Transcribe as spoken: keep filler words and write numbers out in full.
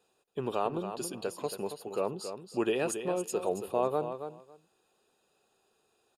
Im Rahmen des Interkosmos-Programms wurde erstmals Raumfahrern